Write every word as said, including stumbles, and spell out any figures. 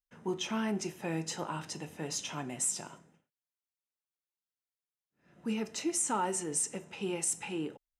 We'll try and defer till after the first trimester. We have two sizes of P S P.